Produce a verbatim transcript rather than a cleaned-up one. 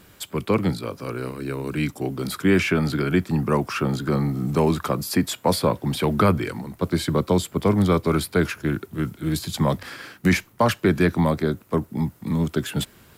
Sporta organizatori jau, jau rīko gan skriešanas, gan ritiņbraukšanas, gan daudz kādus citus pasākumus jau gadiem. Un patiesībā tautas sporta organizatori, es teikšu, ka ir visticamāk, viņš pašpietiekamākie par, nu, teiksim,